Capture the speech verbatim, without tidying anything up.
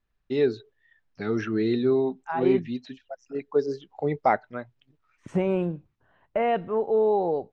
peso, então o joelho eu Aí, evito de fazer coisas de- com impacto, né? sim. É, o,